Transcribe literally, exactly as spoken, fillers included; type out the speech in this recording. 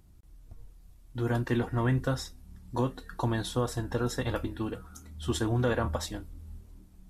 Durante los noventas, Gott comenzó a centrarse en la pintura, su segunda gran pasión.